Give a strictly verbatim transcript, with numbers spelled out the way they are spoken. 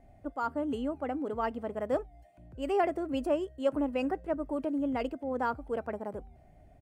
Leo படம் உருவாகி வருகிறது. இதையடுத்து விஜய் இயக்குனர் வெங்கட் பிரபு கூட்டணியில் நடிக்கப் போவதாக கூறப்படுகிறது.